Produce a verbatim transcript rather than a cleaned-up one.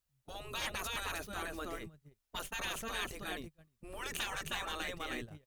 गोंगाट असतो या रेस्टॉरंटमध्ये, पसारा असतो या ठिकाणी, मुळीच आवडत नाही मला इथे यायला.